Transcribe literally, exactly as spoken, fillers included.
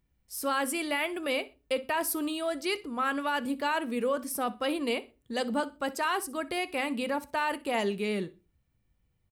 स्वाज़ीलैंडमे एकटा सुनियोजित मानवाधिकार विरोधसँ पहिने लगभग पचास गोटेकेँ गिरफ्तार कयल गेल।